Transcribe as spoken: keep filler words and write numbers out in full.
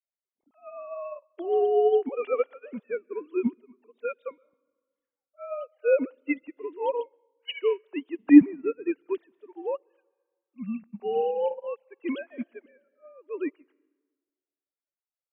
Тільки прозоро, що це єдиний взагалі спосіб торгувати. Бо з такими акціями великих